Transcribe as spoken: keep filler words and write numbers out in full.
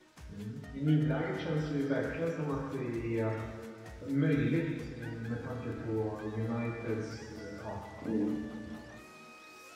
I nuläget känns det ju verkligen som att det är möjligt med tanke på Uniteds ja,